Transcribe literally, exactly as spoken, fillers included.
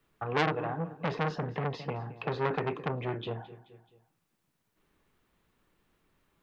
L'ordre és la sentència, que és la que dicta un jutge.